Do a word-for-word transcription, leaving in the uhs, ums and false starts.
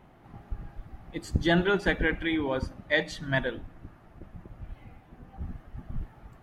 Its general secretary was H. Merrill.